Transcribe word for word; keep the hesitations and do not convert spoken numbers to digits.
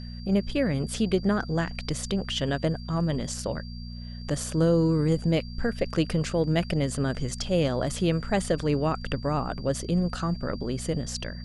In appearance, he did not lack distinction of an ominous sort. The slow, rhythmic, perfectly controlled mechanism of his tail as he impressively walked abroad was incomparably sinister.